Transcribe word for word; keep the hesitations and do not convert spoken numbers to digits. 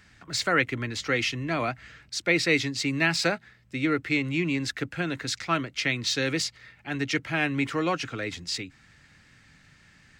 Atmospheric Administration NOAA, Space Agency NASA, the European Union's Copernicus Climate Change Service, and the Japan Meteorological Agency.